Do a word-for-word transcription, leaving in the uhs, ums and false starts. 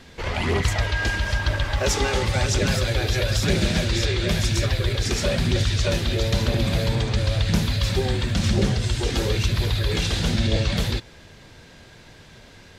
As a matter of fact, I have to say that corporation, corporation, corporation.